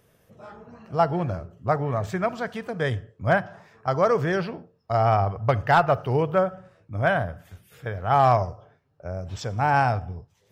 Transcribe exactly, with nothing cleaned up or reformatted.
Laguna, Laguna. Assinamos aqui também, não é? Agora eu vejo a bancada toda, não é? Federal, uh, do Senado,